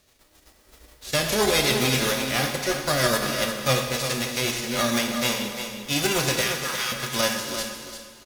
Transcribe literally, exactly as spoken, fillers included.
Center-weighted metering, aperture priority, and focus indication are maintained, even with adaptive mounted lenses.